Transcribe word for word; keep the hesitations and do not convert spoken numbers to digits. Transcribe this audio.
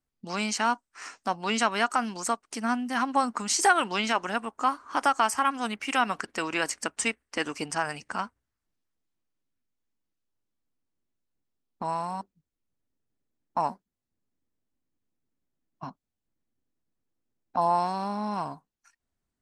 무인샵? 나 무인샵은 약간 무섭긴 한데 한번 그럼 시작을 무인샵으로 해볼까? 하다가 사람 손이 필요하면 그때 우리가 직접 투입돼도 괜찮으니까. 어, 어, 어, 어.